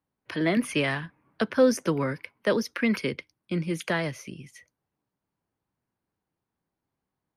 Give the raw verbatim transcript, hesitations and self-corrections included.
Palencia opposed the work that was printed in his diocese.